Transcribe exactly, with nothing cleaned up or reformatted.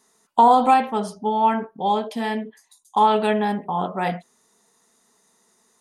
Albright was born Walton Algernon Albright.